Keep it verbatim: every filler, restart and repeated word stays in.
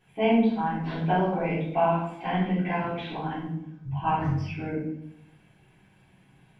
Same time, the Belgrade-Bach standard gauge line passed through.